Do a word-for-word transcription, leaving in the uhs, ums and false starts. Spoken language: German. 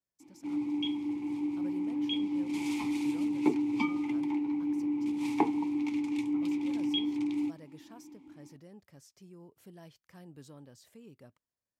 das ab. Aber die Menschen in Peru, besonders im Hochland, akzeptieren. Aus ihrer Sicht war der geschasste Präsident Castillo vielleicht kein besonders fähiger